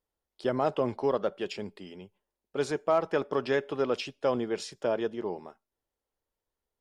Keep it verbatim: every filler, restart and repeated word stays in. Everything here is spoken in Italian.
Chiamato ancora da Piacentini, prese parte al progetto della Città universitaria di Roma.